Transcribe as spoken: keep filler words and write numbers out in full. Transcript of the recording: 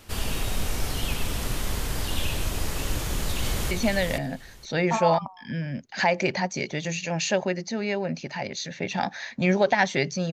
几千的人，所以说，哦。嗯，还给他解决就是这种社会的就业问题，他也是非常你如果大学进